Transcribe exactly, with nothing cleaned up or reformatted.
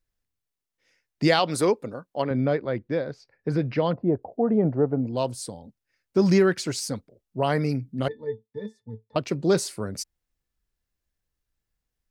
The album's opener, On a Night Like This, is a jaunty accordion-driven love song. The lyrics are simple, rhyming night like this with touch of bliss, for instance.